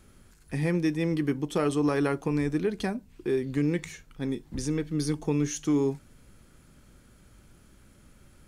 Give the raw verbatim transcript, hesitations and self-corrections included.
Hem dediğim gibi bu tarz olaylar konu edilirken e, günlük hani bizim hepimizin konuştuğu